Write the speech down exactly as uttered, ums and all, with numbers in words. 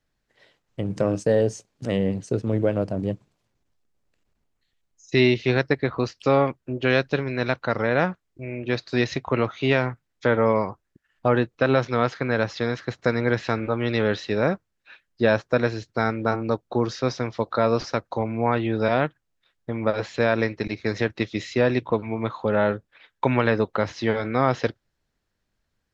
Entonces, eh, eso es muy bueno también. Sí, fíjate que justo yo ya terminé la carrera, mm, yo estudié psicología, pero ahorita las nuevas generaciones que están ingresando a mi universidad ya hasta les están dando cursos enfocados a cómo ayudar en base a la inteligencia artificial y cómo mejorar como la educación, ¿no? Hacer